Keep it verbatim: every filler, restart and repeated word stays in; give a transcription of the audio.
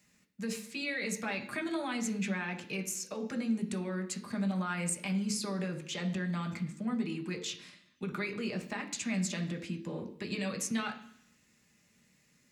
The fear is by criminalizing drag, it's opening the door to criminalize any sort of gender nonconformity, which would greatly affect transgender people. But, you know, it's not